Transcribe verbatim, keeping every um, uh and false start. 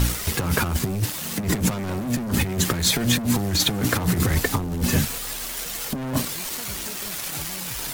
dot coffee, and you can find my link in the page by searching for Stoic Coffee Break on LinkedIn. Now,